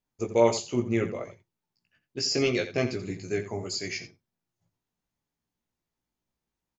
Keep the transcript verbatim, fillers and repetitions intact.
The bar stood nearby, listening attentively to their conversation.